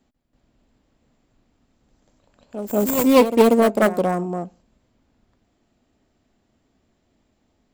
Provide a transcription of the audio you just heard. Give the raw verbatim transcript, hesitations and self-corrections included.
Россия, первая программа.